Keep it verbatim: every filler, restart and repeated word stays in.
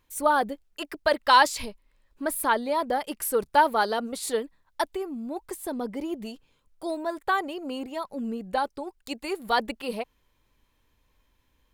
ਸੁਆਦ ਇੱਕ ਪਰਕਾਸ਼ ਹੈ। ਮਸਾਲਿਆਂ ਦਾ ਇਕਸੁਰਤਾ ਵਾਲਾ ਮਿਸ਼ਰਣ ਅਤੇ ਮੁੱਖ ਸਮੱਗਰੀ ਦੀ ਕੋਮਲਤਾ ਨੇ ਮੇਰੀਆਂ ਉਮੀਦਾਂ ਤੋਂ ਕੀਤੇ ਵੱਧ ਕੇ ਹੈ।